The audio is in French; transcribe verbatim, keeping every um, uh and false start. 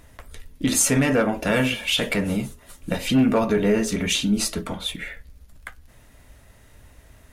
Ils s'aimaient davantage, chaque année, la fine Bordelaise et le chimiste pensu.